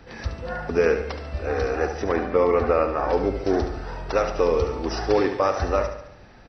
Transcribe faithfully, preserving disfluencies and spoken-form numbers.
Ode, recimo iz Beograda na obuku, zašto u školi pasa, zašto